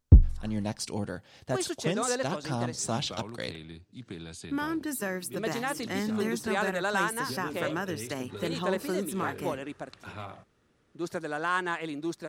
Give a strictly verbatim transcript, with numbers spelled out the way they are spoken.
on your next order. That's quince.com slash upgrade. Mom deserves the best, and there's no better place to shop for Mother's Day than Whole Foods Market. L'industria della lana e l'industria